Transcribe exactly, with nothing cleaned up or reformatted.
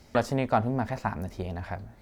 รัชนีกรเพิ่งมาแค่สามนาทีนะครับ